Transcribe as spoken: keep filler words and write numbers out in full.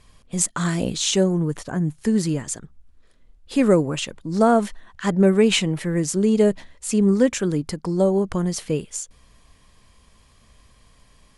His eyes shone with enthusiasm. Hero worship, love, admiration for his leader seemed literally to glow upon his face.